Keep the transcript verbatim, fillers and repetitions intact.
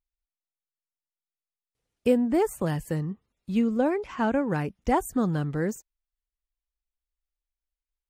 In this lesson, you learned how to write decimal numbers